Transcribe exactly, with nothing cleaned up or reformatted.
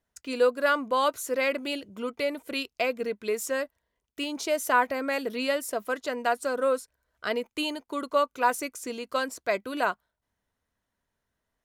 पांच kilogram Bob's red मिल gluten free egg replacer, तीनशें साठ एमएल रियल सफरचंदाचो रोस आनी तीन कु़डको क्लासिक सिलिकॉन स्पॅटुला